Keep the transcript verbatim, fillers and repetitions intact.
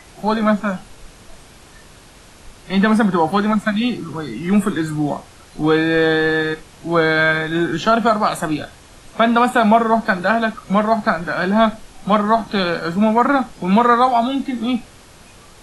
فاضي مثلا، انت مثلا بتبقى فاضي مثلا ايه يوم في الاسبوع، و والشهر فيه اربع اسابيع، فانت مثلا مره رحت عند اهلك، مره رحت عند اهلها، مره رحت عزومه بره، والمره الرابعه ممكن ايه